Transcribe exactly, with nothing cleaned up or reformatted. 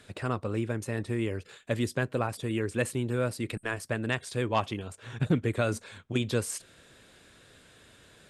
I cannot believe I'm saying two years. If you spent the last two years listening to us, you can now spend the next two watching us because we just